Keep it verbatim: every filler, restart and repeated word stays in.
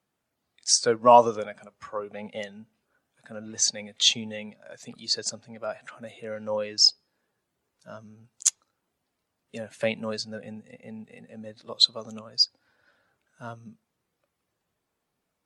so rather than a kind of probing in, a kind of listening, a tuning, I think you said something about trying to hear a noise, um, you know, faint noise in the in, in, in amid lots of other noise. Um,